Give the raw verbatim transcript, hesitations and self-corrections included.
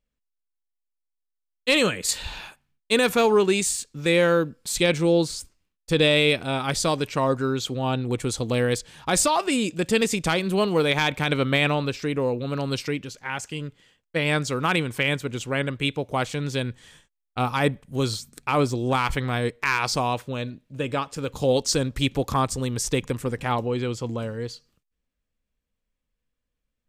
Anyways, N F L released their schedules today. Uh, I saw the Chargers one, which was hilarious. I saw the the Tennessee Titans one where they had kind of a man on the street or a woman on the street just asking fans, or not even fans, but just random people questions. And uh, I was I was laughing my ass off when they got to the Colts and people constantly mistake them for the Cowboys. It was hilarious.